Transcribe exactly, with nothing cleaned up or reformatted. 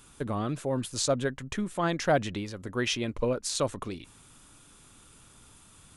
Aegon forms the subject of two fine tragedies of the Grecian poet Sophocles.